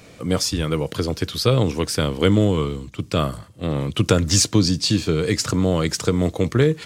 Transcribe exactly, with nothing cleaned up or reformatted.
Merci hein, d'avoir présenté tout ça. Je vois que c'est un, vraiment euh, tout, un, un, tout un dispositif euh, extrêmement, extrêmement complet.